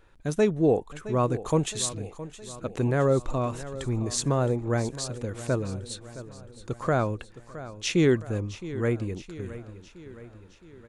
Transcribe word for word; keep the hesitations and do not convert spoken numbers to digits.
As they walked rather consciously up the narrow path between the smiling ranks of their fellows, the crowd cheered them radiantly.